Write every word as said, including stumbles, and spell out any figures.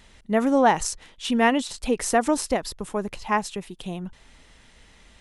Nevertheless, she managed to take several steps before the catastrophe came.